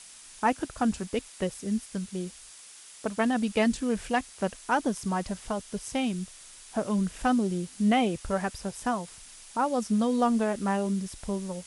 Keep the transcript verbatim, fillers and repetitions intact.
I could contradict this instantly, but when I began to reflect that others might have felt the same, her own family, nay, perhaps herself, I was no longer at my own disposal.